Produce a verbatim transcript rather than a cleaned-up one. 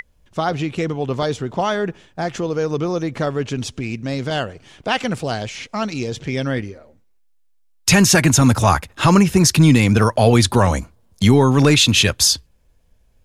five G capable device required. Actual availability, coverage, and speed may vary. Back in a flash on E S P N Radio. Ten seconds on the clock. How many things can you name that are always growing? Your relationships,